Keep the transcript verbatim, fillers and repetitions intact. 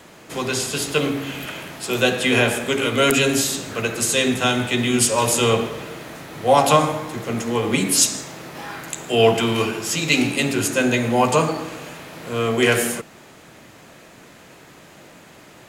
for this system so that you have good emergence, but at the same time can use also water to control weeds or do seeding into standing water. Uh, we have